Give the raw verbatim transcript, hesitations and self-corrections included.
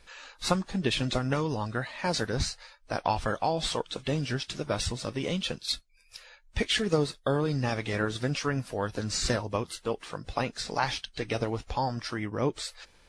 Some conditions are no longer hazardous that offered all sorts of dangers to the vessels of the ancients. Picture those early navigators venturing forth in sailboats built from planks lashed together with palm-tree ropes,